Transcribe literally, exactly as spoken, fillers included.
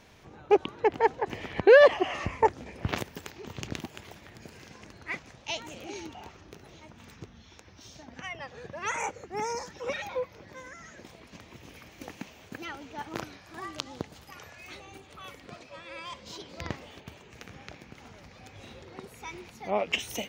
Oh, just sit.